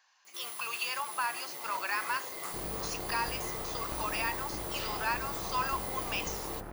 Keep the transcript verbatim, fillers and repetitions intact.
Incluyeron varios programas musicales surcoreanos y duraron solo un mes.